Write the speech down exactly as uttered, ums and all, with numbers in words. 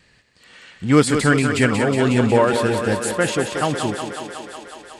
U S Attorney General William Barr says that special counsel